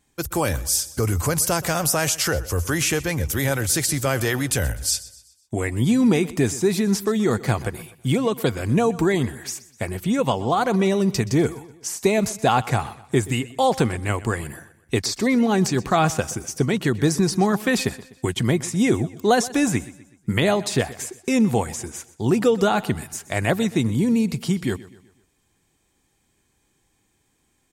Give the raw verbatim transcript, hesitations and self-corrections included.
with Quince. Go to quince.com slash trip for free shipping and three sixty-five day returns. When you make decisions for your company, you look for the no-brainers. And if you have a lot of mailing to do, Stamps dot com is the ultimate no-brainer. It streamlines your processes to make your business more efficient, which makes you less busy. Mail checks, invoices, legal documents, and everything you need to keep your